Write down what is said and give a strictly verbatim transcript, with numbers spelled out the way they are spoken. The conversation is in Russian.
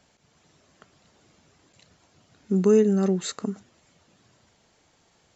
бэль на русском